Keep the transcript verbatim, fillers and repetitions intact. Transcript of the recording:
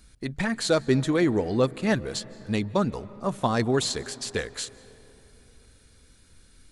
It packs up into a roll of canvas and a bundle of five or six sticks.